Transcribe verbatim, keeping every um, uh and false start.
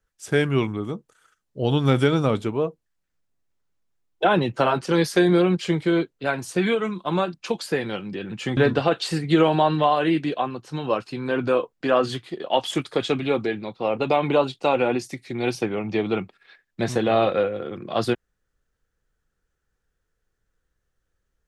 Sevmiyorum dedin. Onun nedeni ne acaba? Yani Tarantino'yu sevmiyorum çünkü yani seviyorum ama çok sevmiyorum diyelim. Çünkü Hmm. daha çizgi romanvari bir anlatımı var. Filmleri de birazcık absürt kaçabiliyor belli noktalarda. Ben birazcık daha realistik filmleri seviyorum diyebilirim. Hmm. Mesela e, az